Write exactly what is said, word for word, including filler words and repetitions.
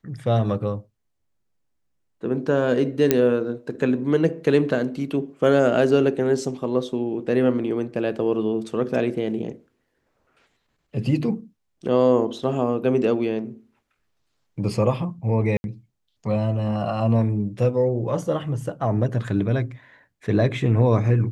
فاهمك اه. طب انت ايه الدنيا؟ انت اتكلم- بما انك اتكلمت عن تيتو، فانا عايز اقول لك انا لسه مخلصه تقريبا من يومين ثلاثه، برضه اتفرجت عليه تاني يعني. تيتو. اه بصراحه جامد قوي يعني. بصراحة هو جامد. وانا انا متابعه اصلا. احمد السقا عامة خلي بالك، في الاكشن هو حلو.